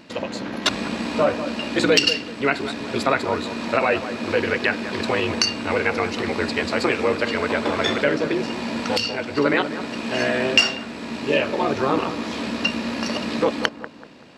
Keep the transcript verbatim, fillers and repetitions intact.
Stops. So, this will be new axles, and stud axle holders. So that way there'll be a bit of a gap in between uh, where the mountain just to get more clearance again. So something in the world that's actually going to work out maybe with bearings and things. Um, how to drill them out. And yeah, I've got one of the drama. Got